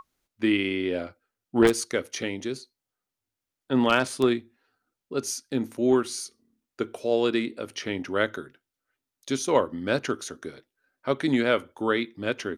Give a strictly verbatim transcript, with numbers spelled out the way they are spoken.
the uh, risk of changes. And lastly, let's enforce the quality of change record, just so our metrics are good. How can you have great metrics